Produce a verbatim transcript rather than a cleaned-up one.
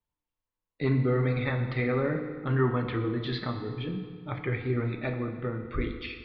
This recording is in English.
In Birmingham, Taylor underwent a religious conversion after hearing Edward Byrne preach.